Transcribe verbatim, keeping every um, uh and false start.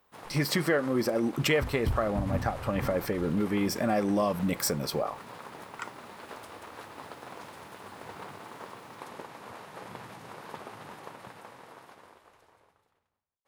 his two favorite movies. I, J F K is probably one of my top twenty-five favorite movies, and I love Nixon as well.